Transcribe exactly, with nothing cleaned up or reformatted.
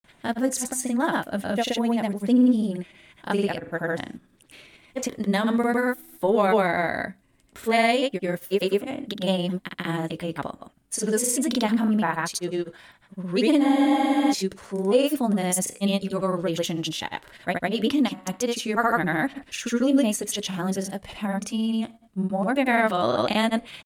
of expressing love, of, of showing that we're thinking of the other person. Tip number four, play your favorite game as a couple. So this is again coming back to reconnect, to playfulness in your relationship, right? Right? Be connected to your partner truly makes the challenges of parenting more bearable and